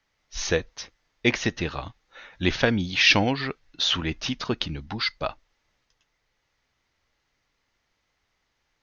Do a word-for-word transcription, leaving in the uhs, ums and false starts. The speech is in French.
sept, et cetera. Les familles changent sous les titres qui ne bougent pas.